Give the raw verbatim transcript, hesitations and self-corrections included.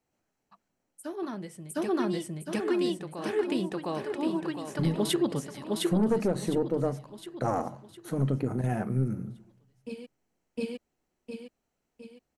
そうなんですね。そうなんですね。逆にフィリピンとか東北に行ったね、お仕事ですか？お仕その時は事ですか？仕事だった。その時はね、うん。え、え、え、え、